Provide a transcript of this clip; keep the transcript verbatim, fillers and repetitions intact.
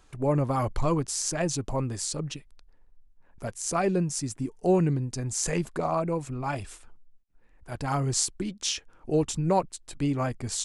One of our poets says upon this subject, that silence is the ornament and safeguard of life, that our speech ought not to be like a